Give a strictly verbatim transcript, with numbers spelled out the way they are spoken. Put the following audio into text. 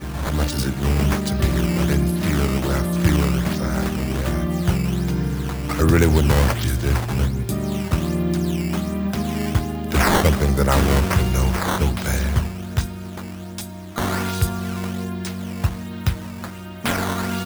How much does it mean to me? I didn't feel the way I feel inside. Yeah. I really wouldn't know if you did. There's something that I want to know so bad.